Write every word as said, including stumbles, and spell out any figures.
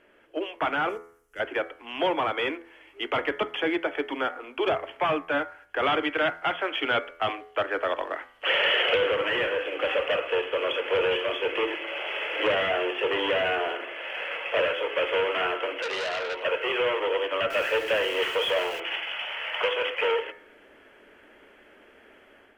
un penal que ha tirat molt malament i perquè tot seguit ha fet una dura falta que l'àrbitre ha sancionat amb targeta groga. Pero Cornellà es un caso aparte, esto no se puede consentir. Ya en Sevilla para eso pasó una tontería, algo parecido, luego vino la tarjeta y esto son cosas que...